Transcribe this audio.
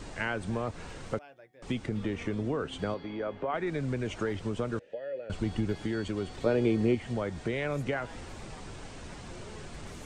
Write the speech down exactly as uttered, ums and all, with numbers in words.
asthma, the condition worse. Now, the uh, Biden administration was under fire last week due to fears it was planning a nationwide ban on gas.